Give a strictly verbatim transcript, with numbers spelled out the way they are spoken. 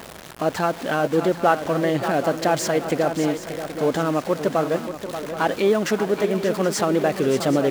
অর্থাৎ দুটি প্ল্যাটফর্মে অর্থাৎ চার সাইড থেকে আপনি ওঠানামা করতে পারবেন। আর এই অংশটুকুতে কিন্তু এখনো ছাউনি বাকি রয়েছে, আমরা